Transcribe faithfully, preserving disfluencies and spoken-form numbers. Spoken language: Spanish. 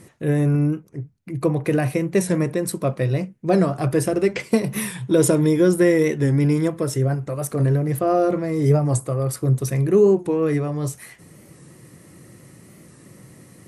en- como que la gente se mete en su papel, ¿eh? Bueno, a pesar de que los amigos de, de mi niño pues iban todos con el uniforme, íbamos todos juntos en grupo, íbamos